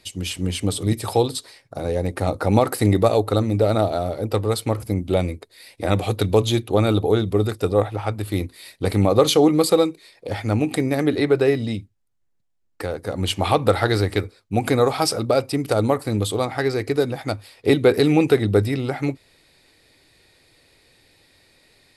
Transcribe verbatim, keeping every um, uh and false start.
مش مش مش مسؤوليتي خالص. آه، يعني ك- كماركتنج بقى وكلام من ده، انا انتربرايز ماركتنج بلاننج. يعني انا بحط البادجت وانا اللي بقول البرودكت ده رايح لحد فين. لكن ما اقدرش اقول مثلا احنا ممكن نعمل ايه بدايل ليه. ك... ك... مش محضر حاجه زي كده. ممكن اروح اسال بقى التيم بتاع الماركتنج المسؤول عن حاجه زي كده، اللي احنا ايه الب... ايه المنتج البديل اللي احنا